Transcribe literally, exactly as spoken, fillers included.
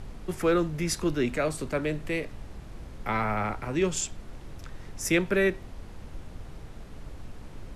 fueron discos dedicados totalmente a, a Dios. Siempre